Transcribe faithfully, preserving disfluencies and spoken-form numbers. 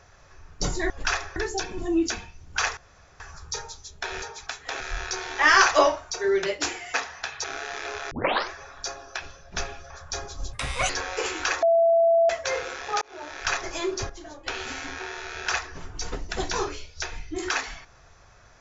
Service up on YouTube. Ah, oh, ruined it. And developing.